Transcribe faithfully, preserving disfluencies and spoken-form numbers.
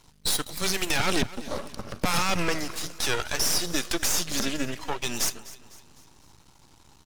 Ce composé minéral est paramagnétique, acide et toxique vis-à-vis des micro-organismes.